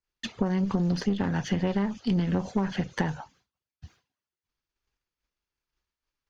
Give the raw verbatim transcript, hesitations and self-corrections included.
pueden conducir a la ceguera en el ojo afectado.